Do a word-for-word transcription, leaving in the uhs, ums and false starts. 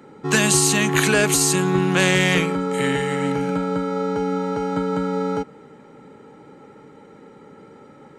This eclipse in me.